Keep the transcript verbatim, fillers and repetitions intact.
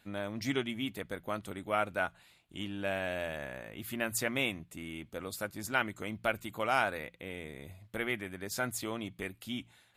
un, un giro di vite per quanto riguarda il, eh, i finanziamenti per lo Stato islamico e in particolare eh, prevede delle sanzioni per chi